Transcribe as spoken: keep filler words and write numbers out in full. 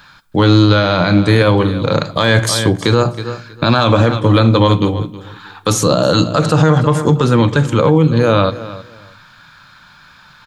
والأندية والأياكس وكده. أنا بحب هولندا برضو، بس أكتر حاجة بحبها في أوروبا زي ما قلت لك في الأول هي